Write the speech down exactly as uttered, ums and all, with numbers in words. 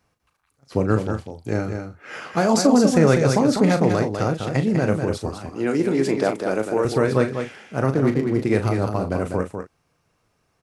That's wonderful. wonderful. Yeah. yeah. I also, I also want to say, like, as long as we have a light touch, touch any metaphor is fine. You know, even using depth metaphors, right? Like, I don't think we need to get hung up on metaphor.